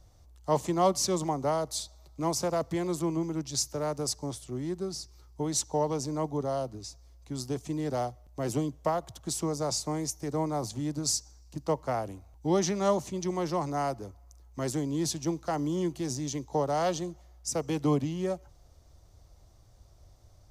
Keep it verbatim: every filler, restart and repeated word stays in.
Ao final de seus mandatos, não será apenas o número de estradas construídas ou escolas inauguradas que os definirá, mas o impacto que suas ações terão nas vidas que tocarem. Hoje não é o fim de uma jornada, mas o início de um caminho que exige coragem, sabedoria,